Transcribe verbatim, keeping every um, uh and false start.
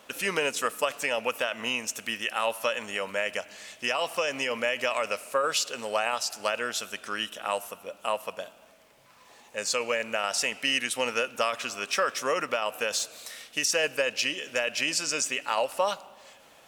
A few minutes reflecting on what that means to be the Alpha and the Omega. The Alpha and the Omega are the first and the last letters of the Greek alphabet. And so when uh, Saint Bede, who's one of the doctors of the church, wrote about this, he said that, G- that Jesus is the Alpha